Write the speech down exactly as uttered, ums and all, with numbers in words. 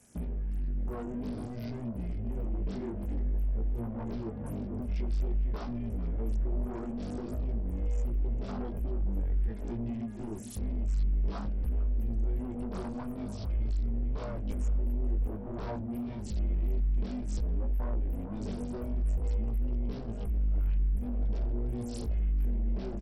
Правильное движение, нервы крепкие, это мое дело, сейчас окипнение, разговоры невозможные, все подобное, как-то не идет сесть. Не даю никому молиться, если меня чувствую, то была в милиции, эти лица напали, и без разницы, смотри, не говорится.